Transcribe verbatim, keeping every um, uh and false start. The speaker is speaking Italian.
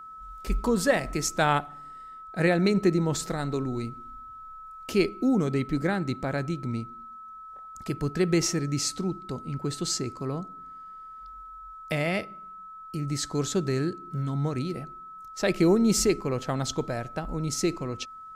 Che cos'è che sta realmente dimostrando lui? Che uno dei più grandi paradigmi che potrebbe essere distrutto in questo secolo è il discorso del non morire. Sai che ogni secolo c'è una scoperta, ogni secolo c'è